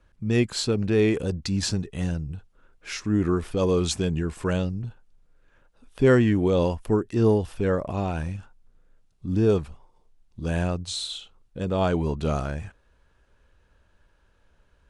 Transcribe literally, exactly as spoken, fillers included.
Make some day a decent end, shrewder fellows than your friend. Fare you well, for ill fare I. Live, lads, and I will die.